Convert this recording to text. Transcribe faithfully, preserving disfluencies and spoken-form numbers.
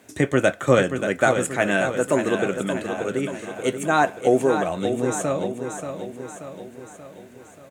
paper that could, paper that like that could, was kind of, that's a little bit of the mentality. It's not overwhelmingly so.